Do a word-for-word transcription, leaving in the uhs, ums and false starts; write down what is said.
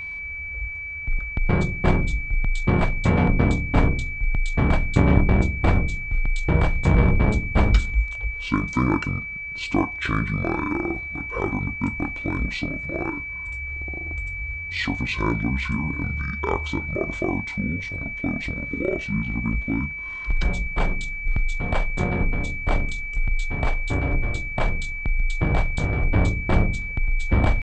Same thing, I can start changing my, uh, my pattern a bit by playing with some of my uh, surface handlers here in the accent modifier tool. So I'm going to play with some of the velocities that are being played.